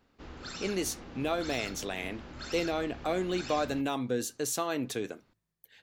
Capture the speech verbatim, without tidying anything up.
In this no man's land, they're known only by the numbers assigned to them.